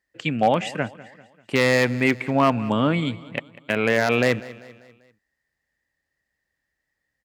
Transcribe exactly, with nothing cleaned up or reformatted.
que mostra que é meio que uma mãe, ela é alemã